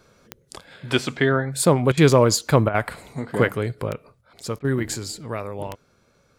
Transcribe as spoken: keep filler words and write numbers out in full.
disappearing. Some, but she has always come back okay. quickly. But so three weeks is rather long.